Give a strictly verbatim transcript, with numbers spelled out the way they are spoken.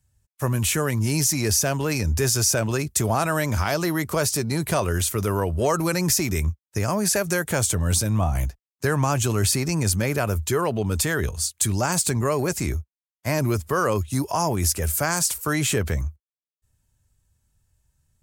From ensuring easy assembly and disassembly to honoring highly requested new colors for their award-winning seating, they always have their customers in mind. Their modular seating is made out of durable materials to last and grow with you. And with Burrow, you always get fast, free shipping.